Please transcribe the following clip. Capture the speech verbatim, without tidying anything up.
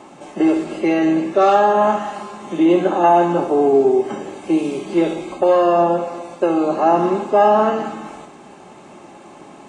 Việc khen ca biến an hồ thì triệt khoa từ hàm can